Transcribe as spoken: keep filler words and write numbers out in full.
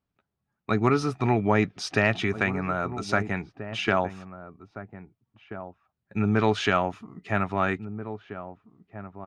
Like, what is this little white statue thing in the the second shelf? In the middle shelf, kind of like.